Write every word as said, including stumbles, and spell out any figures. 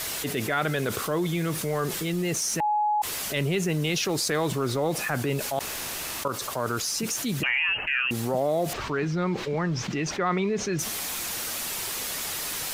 They got him in the pro uniform in this set, and his initial sales results have been off the charts, Carter. sixty raw prism orange disco. I mean, this is